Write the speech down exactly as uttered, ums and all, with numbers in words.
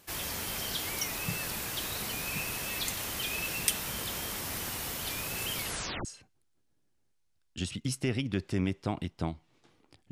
Je suis hystérique de t'aimer tant et tant.